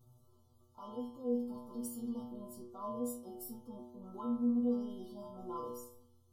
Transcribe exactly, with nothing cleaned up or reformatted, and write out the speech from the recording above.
Al este de estas tres islas principales existen un buen número de islas menores.